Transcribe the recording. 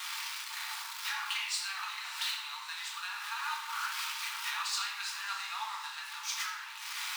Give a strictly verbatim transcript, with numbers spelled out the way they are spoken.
How canst thou help him that is without power? How savest thou the arm that hath no strength?